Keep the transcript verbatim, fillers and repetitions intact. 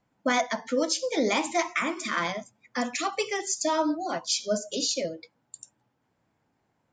While approaching the Lesser Antilles, a tropical storm watch was issued.